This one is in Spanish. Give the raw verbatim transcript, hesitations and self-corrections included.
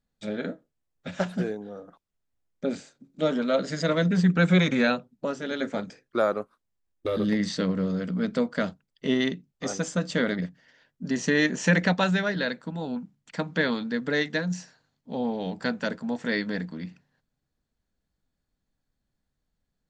¿En serio? Sí, no, Pues, no, yo la- sinceramente sí preferiría más el elefante. claro, claro. Listo, brother, me toca. Eh, esta Vale. está chévere, mira. Dice, ser capaz de bailar como un campeón de breakdance o cantar como Freddie Mercury.